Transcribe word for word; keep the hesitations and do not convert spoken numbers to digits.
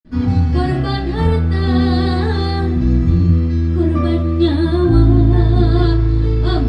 Korban harta, korban nyawa.